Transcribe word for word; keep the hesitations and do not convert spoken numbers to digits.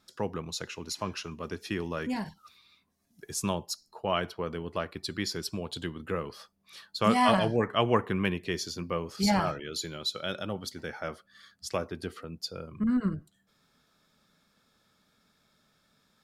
problem or sexual dysfunction, but they feel like yeah. it's not quite where they would like it to be. So it's more to do with growth. So yeah. I, I work I work in many cases in both yeah. scenarios, you know. So and, and obviously they have slightly different um, mm.